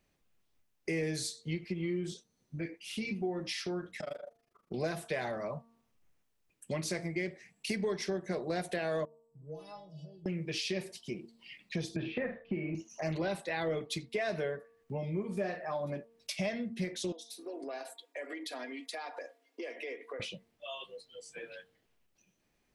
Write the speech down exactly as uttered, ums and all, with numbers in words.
is you could use the keyboard shortcut left arrow. One second, Gabe. Keyboard shortcut left arrow while holding the shift key. Because the shift key and left arrow together will move that element ten pixels to the left every time you tap it. Yeah, Gabe, question. I was just going to say that